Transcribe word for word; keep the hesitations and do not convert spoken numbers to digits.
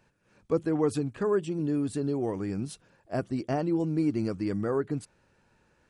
But there was encouraging news in New Orleans at the annual meeting of the American